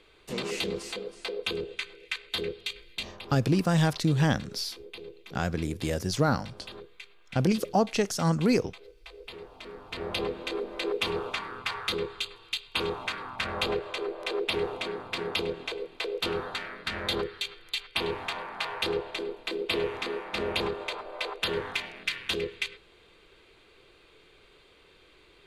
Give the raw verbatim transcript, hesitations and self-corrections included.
I believe I have two hands. I believe the earth is round. I believe objects aren't real.